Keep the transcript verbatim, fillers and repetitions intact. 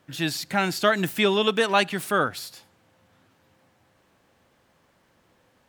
which is kind of starting to feel a little bit like your first.